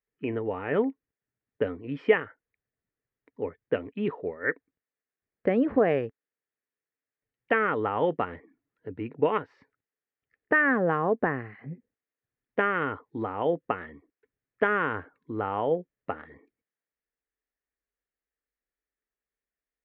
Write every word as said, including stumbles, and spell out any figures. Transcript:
In a while, 等一下 or 等一会儿。等一会。大老板 a big boss. 大老板。大老板。大老板。